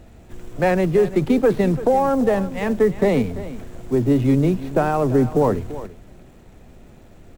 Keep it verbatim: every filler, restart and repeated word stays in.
manages to keep us informed and entertained with his unique style of reporting.